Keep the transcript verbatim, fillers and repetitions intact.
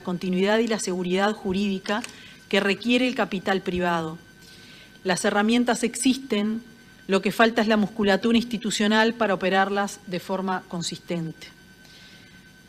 continuidad y la seguridad jurídica que requiere el capital privado. Las herramientas existen, lo que falta es la musculatura institucional para operarlas de forma consistente.